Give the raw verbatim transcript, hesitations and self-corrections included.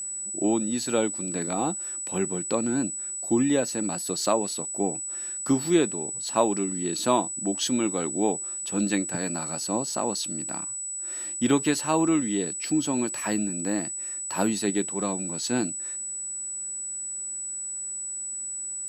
온 이스라엘 군대가 벌벌 떠는 골리앗에 맞서 싸웠었고 그 후에도 사울을 위해서 목숨을 걸고 전쟁터에 나가서 싸웠습니다. 이렇게 사울을 위해 충성을 다했는데 다윗에게 돌아온 것은